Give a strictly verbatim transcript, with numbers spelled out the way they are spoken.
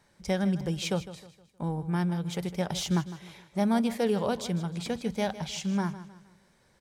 יותר מתביישות, או מה מרגישות יותר אשמה. זה מאוד יפה לראות שהן מרגישות יותר אשמה.